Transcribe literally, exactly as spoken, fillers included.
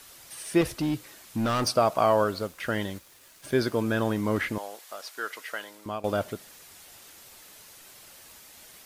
fifty nonstop hours of training, physical, mental, emotional, uh, spiritual training, modeled after